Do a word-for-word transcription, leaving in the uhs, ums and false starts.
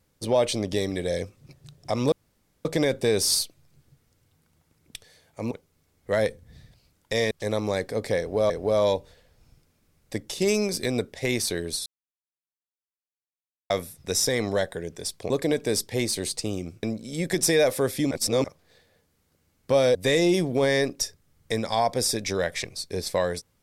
was watching the game today. I'm look, looking at this. I'm right, and and I'm like, okay, well, well, the Kings and the Pacers have the same record at this point. Looking at this Pacers team, and you could say that for a few minutes, no, but they went in opposite directions as far as